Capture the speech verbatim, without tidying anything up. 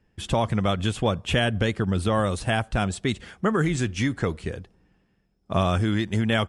He was talking about just what Chad Baker Mazzaro's halftime speech. Remember, he's a JUCO kid uh, who who now